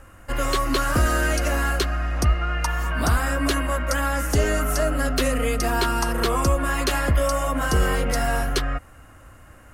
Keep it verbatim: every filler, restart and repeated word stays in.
Oh my God, моя мама простится на берегах.